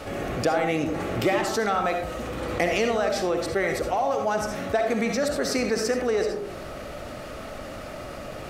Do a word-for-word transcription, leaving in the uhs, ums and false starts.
dining, gastronomic, and intellectual experience all at once that can be just perceived as simply as